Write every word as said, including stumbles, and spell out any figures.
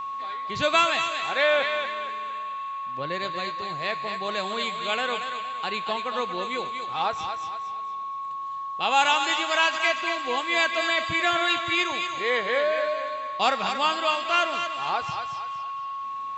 किसो गाँव है? अरे बोले रे भाई तू है कौन? बोले हूँ गड़रो अरे कौंकड़ो भोमियो। बाबा रामदेव जी महाराज के तू भोमियो है तो मैं पीरा रो पीरू और भगवान रो अवतार हूँ।